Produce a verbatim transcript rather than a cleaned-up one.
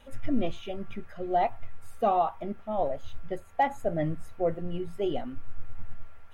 was commissioned to collect, saw and polish the specimens for the museum.